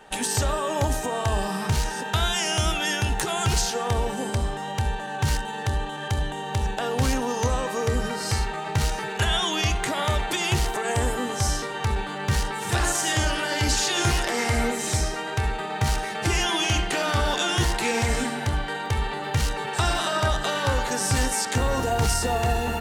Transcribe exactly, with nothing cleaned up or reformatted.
You so far, I am in control, and we were lovers, now we can't be friends. Fascination ends, here we go again. Oh, oh, oh, 'cause it's cold outside.